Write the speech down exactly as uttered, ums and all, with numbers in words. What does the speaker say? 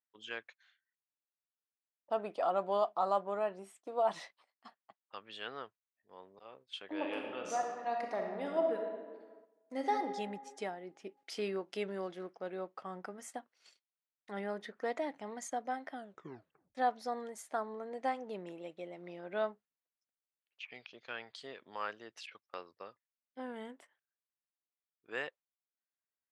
olacak. Tabii ki araba alabora riski var. Tabii canım. Vallahi şakaya Ama gelmez. ben merak ederdim. Ya abi, neden gemi ticareti şey yok, gemi yolculukları yok kanka? Mesela yolculukları derken mesela ben kanka Trabzon'dan İstanbul'a neden gemiyle gelemiyorum? Çünkü kanki maliyeti çok fazla Evet. ve